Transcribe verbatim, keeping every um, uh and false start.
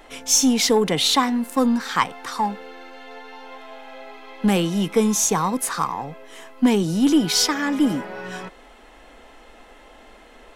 吸收着山风海涛。每一根小草，每一粒沙粒，